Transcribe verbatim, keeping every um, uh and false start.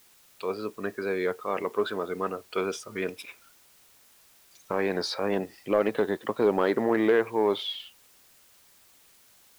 Todo se supone que se debía acabar la próxima semana, entonces está bien. Está bien, está bien. La única que creo que se me va a ir muy lejos